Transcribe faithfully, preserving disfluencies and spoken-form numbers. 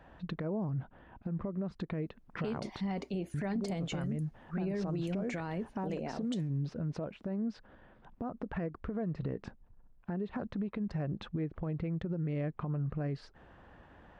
to go on and prognosticate drought. It had a front-engine, rear-wheel drive layout. Simoons and such things, but the peg prevented it, and it had to be content with pointing to the mere commonplace.